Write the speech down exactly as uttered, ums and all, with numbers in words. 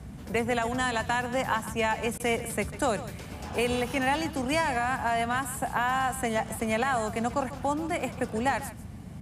desde la una de la tarde hacia ese sector. El general Iturriaga además ha señalado que no corresponde especular